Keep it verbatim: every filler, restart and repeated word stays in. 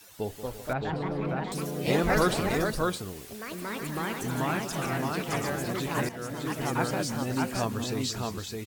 Both professionally and personally. And personally. In my time, in my time, I've had many conversations.